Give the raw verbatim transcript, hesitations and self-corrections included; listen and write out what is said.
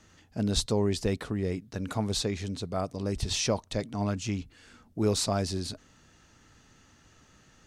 and the stories they create than conversations about the latest shock technology, wheel sizes.